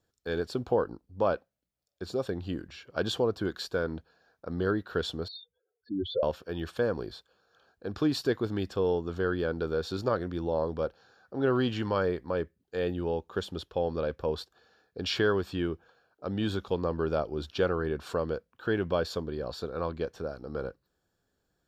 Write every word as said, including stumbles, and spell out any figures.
and it's important, but it's nothing huge. I just wanted to extend a Merry Christmas to yourself and your families. And please stick with me till the very end of this. It's not going to be long, but I'm going to read you my, my annual Christmas poem that I post and share with you a musical number that was generated from it, created by somebody else, and, and I'll get to that in a minute.